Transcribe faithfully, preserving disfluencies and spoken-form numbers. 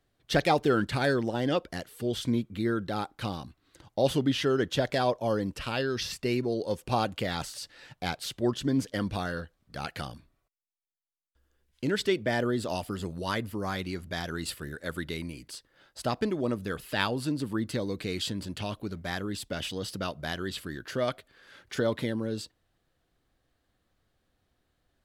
Check out their entire lineup at full sneak gear dot com. Also be sure to check out our entire stable of podcasts at sportsmans empire dot com. Interstate Batteries offers a wide variety of batteries for your everyday needs. Stop into one of their thousands of retail locations and talk with a battery specialist about batteries for your truck, trail cameras,